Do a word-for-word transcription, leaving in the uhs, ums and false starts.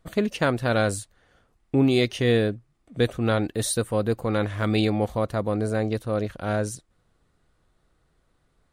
خیلی کمتر از اونیه که بتونن استفاده کنن همه مخاطبان زنگ تاریخ از